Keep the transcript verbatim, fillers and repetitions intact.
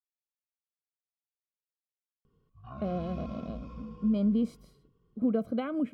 Uh, men wist hoe dat gedaan moest